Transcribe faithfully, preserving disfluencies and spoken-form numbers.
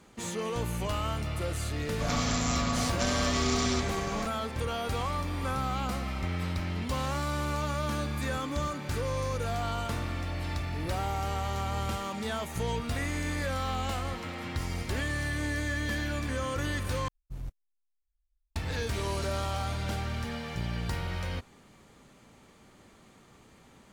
Solo fantasia, sei un'altra donna, ma ti amo ancora, la mia follia, il mio ricordo. Ed ora